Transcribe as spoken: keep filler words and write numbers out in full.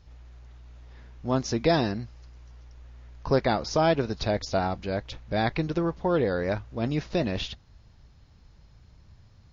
Once again, click outside of the text object, back into the report area when you've finished,